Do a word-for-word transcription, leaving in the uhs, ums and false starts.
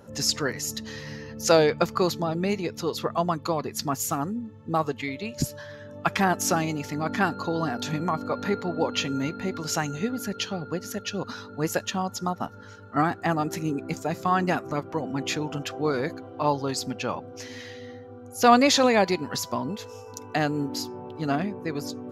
distressed. So, of course, my immediate thoughts were, oh my God, it's my son, mother duties. I can't say anything. I can't call out to him. I've got people watching me. People are saying, who is that child? Where does that child? Where's that child's mother? Right? And I'm thinking, if they find out that I've brought my children to work, I'll lose my job. So initially I didn't respond. And, you know, there was